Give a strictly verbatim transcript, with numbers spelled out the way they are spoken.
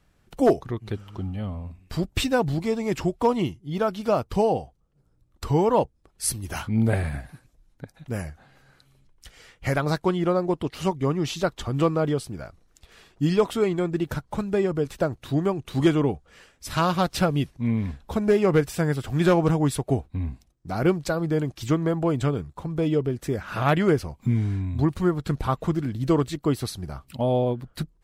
그렇겠군요. 부피나 무게 등의 조건이 일하기가 더 더럽습니다. 네. 네. 해당 사건이 일어난 것도 추석 연휴 시작 전전날이었습니다. 인력소의 인원들이 각 컨베이어 벨트당 두 명 두 개조로 사 하차 및 음. 컨베이어 벨트상에서 정리작업을 하고 있었고 음. 나름 짬이 되는 기존 멤버인 저는 컨베이어 벨트의 하류에서 음. 물품에 붙은 바코드를 리더로 찍고 있었습니다. 어,